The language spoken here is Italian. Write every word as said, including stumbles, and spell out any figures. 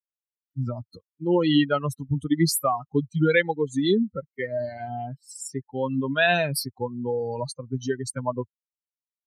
Esatto. Noi dal nostro punto di vista continueremo così perché secondo me, secondo la strategia che stiamo adottando,